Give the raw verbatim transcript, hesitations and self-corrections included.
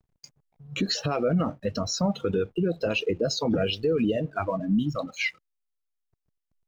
Cuxhaven est un centre de pilotage et d'assemblage d'éoliennes avant la mise en offshore.